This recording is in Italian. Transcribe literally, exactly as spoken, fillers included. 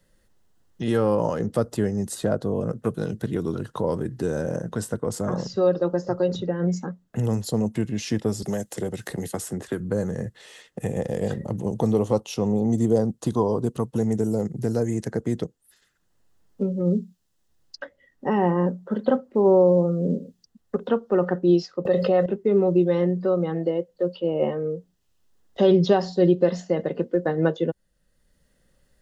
Io infatti ho iniziato proprio nel periodo del Covid, eh, questa cosa Assurdo questa coincidenza. non sono più riuscito a smettere perché mi fa sentire bene. Eh, a vo- quando lo faccio mi, mi dimentico dei problemi della, della vita, capito? Mhm. Eh, purtroppo, mh, purtroppo lo capisco perché proprio in movimento mi hanno detto che mh, c'è il gesto di per sé, perché poi beh, immagino